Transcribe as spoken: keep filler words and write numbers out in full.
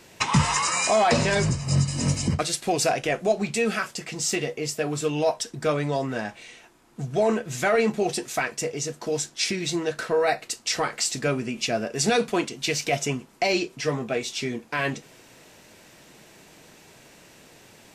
Alright, Joe, I'll just pause that again. What we do have to consider is there was a lot going on there. One very important factor is, of course, choosing the correct tracks to go with each other. There's no point just getting a drum and bass tune and